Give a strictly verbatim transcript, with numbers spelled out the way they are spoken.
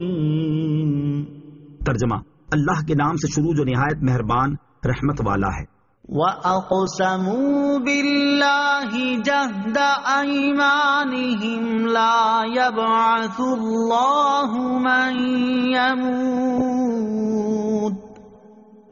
तर्जमा, अल्लाह के नाम से शुरू जो निहायत मेहरबान रहमत वाला है। वअक़समू बिल्लाहि जहद अयमानिहिम ला यबअसुल्लाहु मन यमूत